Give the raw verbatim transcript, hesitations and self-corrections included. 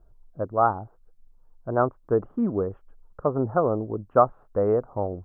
at last, announced that he wished Cousin Helen would just stay at home.